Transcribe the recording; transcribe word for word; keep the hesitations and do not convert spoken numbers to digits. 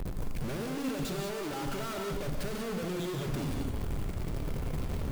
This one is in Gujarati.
ઘણી રચનાઓ લાકડા અને પથ્થરની બનેલી હતી.